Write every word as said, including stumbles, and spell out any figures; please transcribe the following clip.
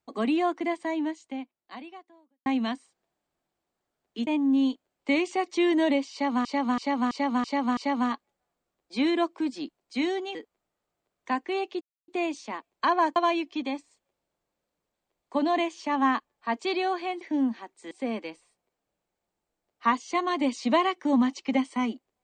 ご利用くださいましてありがとうございます。以前に停車中の列車は、シャワシャワシャワシャワシャワじゅうろくじじゅうにふん各駅停車阿波川行きです。この列車ははちりょうへん分発制です。発車までしばらくお待ちください。